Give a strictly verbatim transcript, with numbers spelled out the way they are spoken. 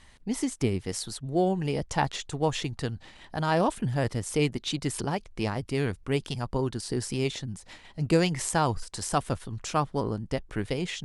Missus Davis was warmly attached to Washington, and I often heard her say that she disliked the idea of breaking up old associations and going south to suffer from trouble and deprivation.